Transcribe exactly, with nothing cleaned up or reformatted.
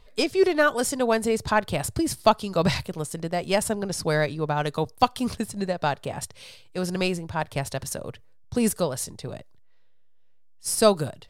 If you did not listen to Wednesday's podcast, please fucking go back and listen to that. Yes, I'm going to swear at you about it. Go fucking listen to that podcast. It was an amazing podcast episode. Please go listen to it. So good.